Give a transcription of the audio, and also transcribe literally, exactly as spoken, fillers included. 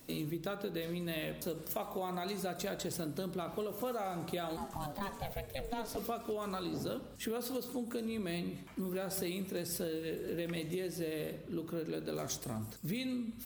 invitată de mine să fac o analiză a ceea ce se întâmplă acolo, fără a încheia un contract efectiv, dar să fac o analiză. Și vreau să vă spun că nimeni nu vrea să intre să remedieze lucrările de la Strand. Vin